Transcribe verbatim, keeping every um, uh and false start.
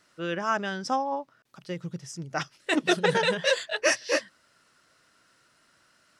생각을 하면서 갑자기 그렇게 됐습니다.